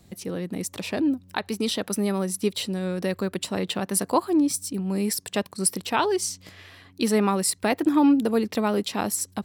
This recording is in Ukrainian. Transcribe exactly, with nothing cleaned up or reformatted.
Тіла від неї страшенно. А пізніше я познайомилася з дівчиною, до якої почала відчувати закоханість, і ми спочатку зустрічались і займалися петингом доволі тривалий час, а